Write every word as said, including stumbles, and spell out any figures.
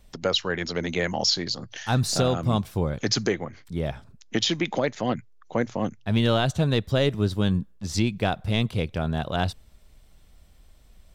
the best ratings of any game all season. I'm so um, pumped for it. It's a big one. Yeah. It should be quite fun. Quite fun. I mean, the last time they played was when Zeke got pancaked on that last